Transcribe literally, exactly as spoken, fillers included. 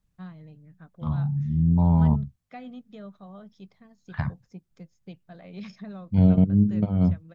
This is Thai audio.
ได้อะไรเงี้ยค่ะเพราะอ๋ว่าอมันใกล้นิดเดียวเขาก็คิดห้าสิบครับหกสิบเจ็ดสิบอะไรอย่างเงี้ยเราอืเราก็เตือนคุณแชมป์ม